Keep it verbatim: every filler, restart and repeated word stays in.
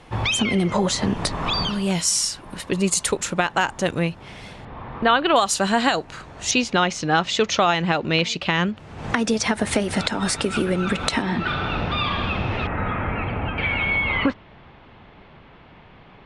Something important. Oh, yes. We need to talk to her about that, don't we? No, I'm going to ask for her help. She's nice enough. She'll try and help me if she can. I did have a favour to ask of you in return.